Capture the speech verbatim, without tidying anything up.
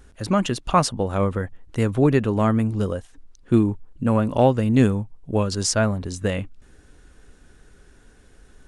As much as possible, however, they avoided alarming Lilith, who, knowing all they knew, was as silent as they.